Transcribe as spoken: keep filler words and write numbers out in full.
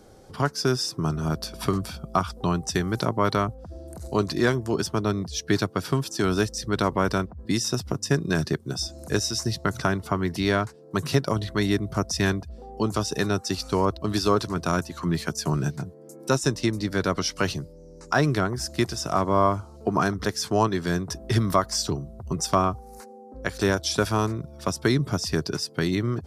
Praxis, man hat fünf, acht, neun, zehn Mitarbeiter und irgendwo ist man dann später bei fünfzig oder sechzig Mitarbeitern. Wie ist das Patientenerlebnis? Es ist nicht mehr klein familiär, man kennt auch nicht mehr jeden Patient und was ändert sich dort und wie sollte man da die Kommunikation ändern? Das sind Themen, die wir da besprechen. Eingangs geht es aber um ein Black Swan Event im Wachstum. Und zwar erklärt Stefan, was bei ihm passiert ist. Bei ihm